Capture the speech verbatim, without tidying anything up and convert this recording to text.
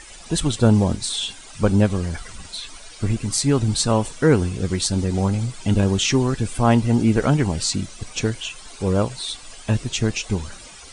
This was done once, but never afterwards, for he concealed himself early every Sunday morning, and I was sure to find him either under my seat at church, or else at the church door.